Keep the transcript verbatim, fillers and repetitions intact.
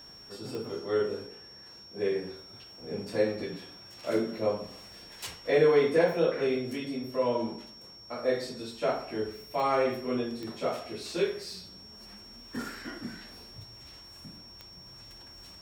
specific word, the, the intended outcome. Anyway, definitely reading from Exodus chapter five, going into chapter six.